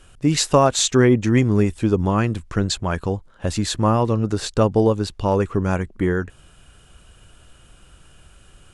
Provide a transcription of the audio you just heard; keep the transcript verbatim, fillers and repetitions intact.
These thoughts strayed dreamily through the mind of Prince Michael as he smiled under the stubble of his polychromatic beard.